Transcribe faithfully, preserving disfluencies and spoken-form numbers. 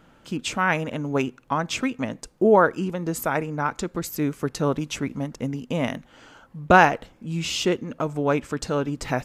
keep trying and wait on treatment, or even deciding not to pursue fertility treatment in the end. But you shouldn't avoid fertility testing.